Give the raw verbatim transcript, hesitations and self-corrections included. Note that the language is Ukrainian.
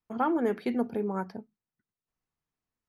програму необхідно приймати.